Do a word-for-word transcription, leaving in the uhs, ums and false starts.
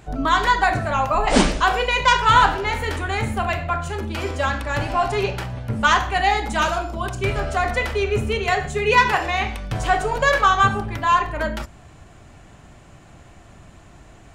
मामला दर्ज कराया गया है। अभिनेता का अभिनय से जुड़े सभी पक्षों की जानकारी बहुत चाहिए। बात करें जालौन कोच की तो चर्चित टीवी सीरियल चिड़ियाघर में छछूंदर मामा को किरदार कर